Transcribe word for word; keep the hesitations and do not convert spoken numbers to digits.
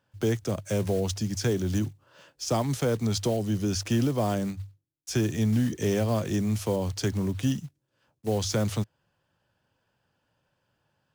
aspekter af vores digitale liv. Sammenfattende står vi ved skillevejen til en ny æra inden for teknologi, hvor San Francisco